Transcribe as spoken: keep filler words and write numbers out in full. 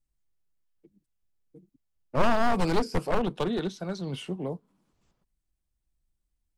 اه اه ده انا لسه في اول الطريق، لسه نازل من الشغل اهو.